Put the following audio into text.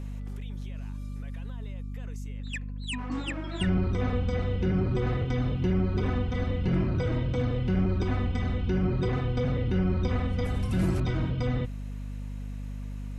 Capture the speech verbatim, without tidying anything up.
Премьера на канале Карусель.